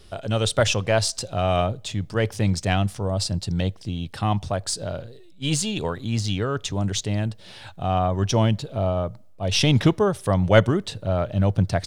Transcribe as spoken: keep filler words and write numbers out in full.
another special guest uh, to break things down for us and to make the complex uh, easy or easier to understand. Uh, we're joined uh, by Shane Cooper from Webroot, uh, an open text